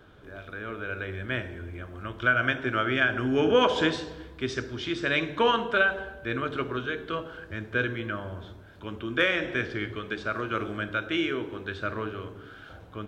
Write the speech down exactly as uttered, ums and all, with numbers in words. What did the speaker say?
alrededor de la ley de medios, digamos, ¿no? Claramente no había, no hubo voces que se pusiesen en contra de nuestro proyecto en términos contundentes, con desarrollo argumentativo, con desarrollo